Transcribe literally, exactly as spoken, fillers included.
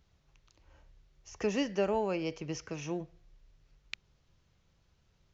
скажи здоровое я тебе скажу